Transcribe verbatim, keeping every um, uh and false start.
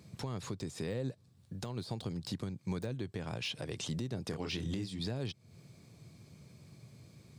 Point Info T C L dans le centre multimodal de Perrache, avec l'idée d'interroger les usages